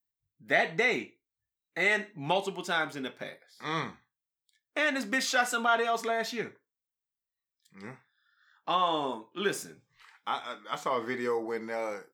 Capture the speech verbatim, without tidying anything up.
that day and multiple times in the past. Mm. And this bitch shot somebody else last year. Yeah. Um, listen. I, I I saw a video when uh